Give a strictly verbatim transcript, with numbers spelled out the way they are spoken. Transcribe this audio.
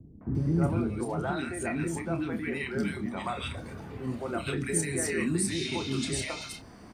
Damos Volante, la segunda feria de empleo en Cundinamarca, con la presencia de dos mil ochocientas